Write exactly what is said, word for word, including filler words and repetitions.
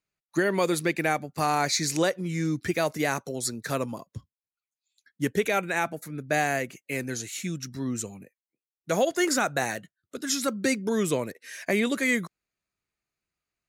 grandmother's making apple pie. She's letting you pick out the apples and cut them up. You pick out an apple from the bag, and there's a huge bruise on it. The whole thing's not bad, but there's just a big bruise on it. And you look at your